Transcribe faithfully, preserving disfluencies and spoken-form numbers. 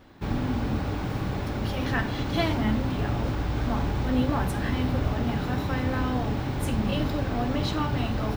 โอเคค่ะถ้าอย่างนั้นเดี๋ยวหมอวันนี้หมอจะให้คุณโอ๊ตเนี่ยค่อยๆเล่าสิ่งที่คุณโอ๊ตไม่ชอบในตัว